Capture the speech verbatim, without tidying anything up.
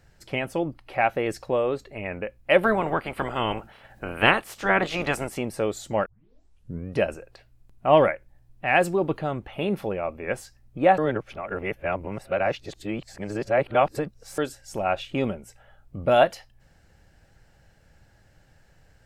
It's canceled, cafes closed, and everyone working from home. That strategy doesn't seem so smart, does it? All right, as will become painfully obvious, yes, slash humans, but